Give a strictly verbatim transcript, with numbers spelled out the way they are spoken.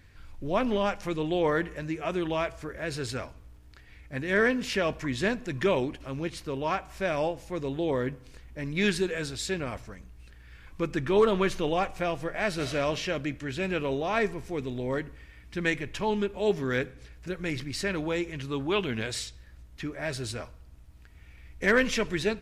one lot for the Lord, and the other lot for Azazel. And Aaron shall present the goat on which the lot fell for the Lord, and use it as a sin offering. But the goat on which the lot fell for Azazel shall be presented alive before the Lord, to make atonement over it, that it may be sent away into the wilderness to Azazel. Aaron shall present